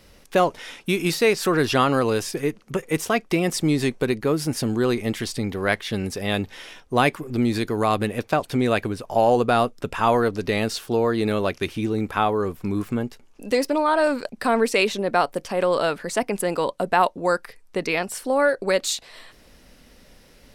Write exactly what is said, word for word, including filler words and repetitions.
Felt, you, you say it's sort of genreless, it, but it's like dance music, but it goes in some really interesting directions. And like the music of Robin, it felt to me like it was all about the power of the dance floor, you know, like the healing power of movement. There's been a lot of conversation about the title of her second single, About Work, the Dance Floor, which